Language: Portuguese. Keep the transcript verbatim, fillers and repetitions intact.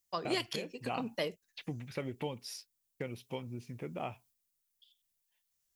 Ó, e aqui, o que, que acontece? Tipo, sabe, pontos? Pequenos pontos assim, até dá.